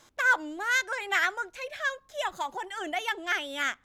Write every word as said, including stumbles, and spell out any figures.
ต่ำมากเลยนะมึงใช้เท้าเกี่ยวของคนอื่นได้ยังไงอะ